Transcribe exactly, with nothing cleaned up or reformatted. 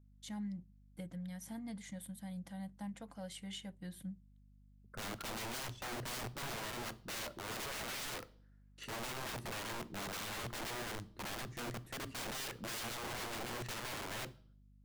Cam dedim ya. Sen ne düşünüyorsun? Sen internetten çok alışveriş yapıyorsun. Kanka benim şey taraftan var hatta şeyden bahsediyorum. Çünkü Türkiye'de